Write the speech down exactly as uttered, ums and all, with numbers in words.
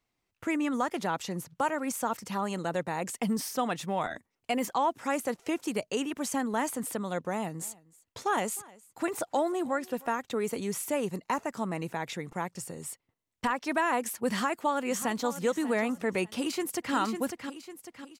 premium luggage options, buttery soft Italian leather bags, and so much more. And is all priced at fifty to eighty percent less than similar brands. Plus, Quince only works with factories that use safe and ethical manufacturing practices. Pack your bags with high-quality essentials you'll be wearing for vacations to come with vacations to come.